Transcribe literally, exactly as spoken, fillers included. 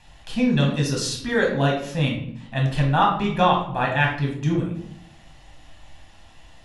Kingdom is a spirit-like thing and cannot be got by active doing.